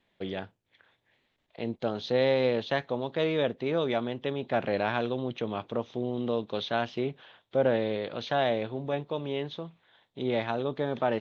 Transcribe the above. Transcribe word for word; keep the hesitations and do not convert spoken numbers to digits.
ya. Entonces, o sea, es como que divertido. Obviamente mi carrera es algo mucho más profundo, cosas así, pero, eh, o sea, es un buen comienzo y es algo que me parece